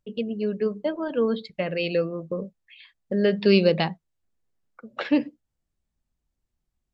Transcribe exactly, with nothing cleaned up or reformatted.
लेकिन यूट्यूब पे वो रोस्ट कर रही लोगों को। मतलब तू ही बता।